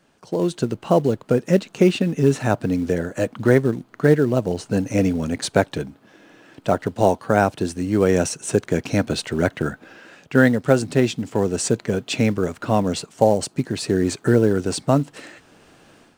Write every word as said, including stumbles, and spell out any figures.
closed to the public, but education is happening there at greater, greater levels than anyone expected. Doctor Paul Kraft is the U A S Sitka Campus Director. During a presentation for the Sitka Chamber of Commerce Fall Speaker Series earlier this month,